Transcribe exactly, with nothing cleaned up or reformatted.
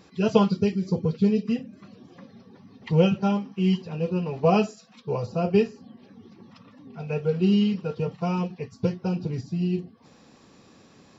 Just want to take this opportunity to welcome each and every one of us to our service. And I believe that we have come expectant to receive